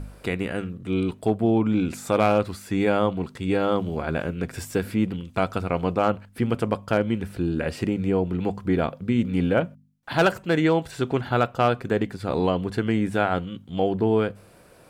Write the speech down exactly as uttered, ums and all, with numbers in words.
يعني أن بالقبول الصلاة والصيام والقيام، وعلى أنك تستفيد من طاقة رمضان فيما تبقى منه في العشرين يوم المقبلة بإذن الله. حلقتنا اليوم ستكون حلقة كذلك إن شاء الله متميزة عن موضوع